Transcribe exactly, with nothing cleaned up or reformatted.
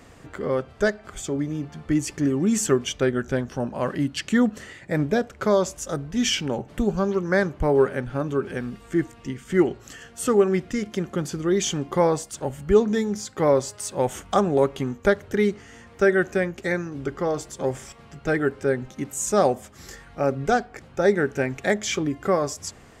Uh, tech, so we need basically research Tiger Tank from our H Q, and that costs additional two hundred manpower and one hundred fifty fuel. So when we take in consideration costs of buildings, costs of unlocking Tech Tree Tiger Tank, and the costs of the Tiger Tank itself, a duck Tiger Tank actually costs